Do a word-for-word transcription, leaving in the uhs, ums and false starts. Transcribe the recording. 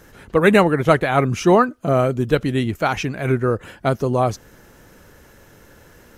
But right now we're going to talk to Adam Shorn, uh, the deputy fashion editor at the Los